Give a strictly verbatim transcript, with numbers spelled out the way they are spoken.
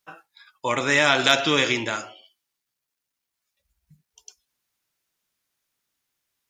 ordea, aldatu egin da.